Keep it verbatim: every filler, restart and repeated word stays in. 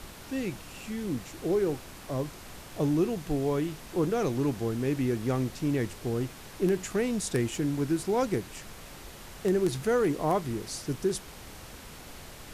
big, huge oil of a little boy, or not a little boy, maybe a young teenage boy, in a train station with his luggage. And it was very obvious that this